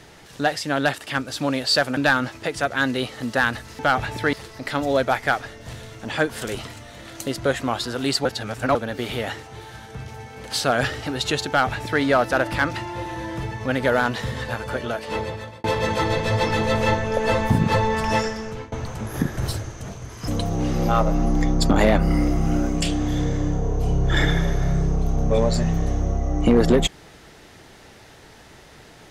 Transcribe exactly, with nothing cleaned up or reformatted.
Lexi and I left the camp this morning at seven and down, picked up Andy and Dan about three and come all the way back up. And hopefully these Bushmasters, at least one of them, are not going to be here. So it was just about three yards out of camp. We're going to go around and have a quick look. It's not here. Where was he? He was literally